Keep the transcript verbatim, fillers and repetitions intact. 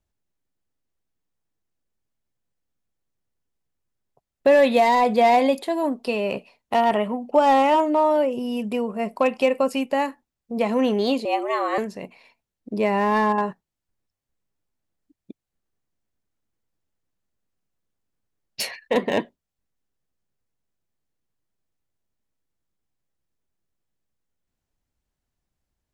Pero ya, ya el hecho con que agarres un cuaderno y dibujes cualquier cosita, ya es un inicio, ya es un avance. Ya,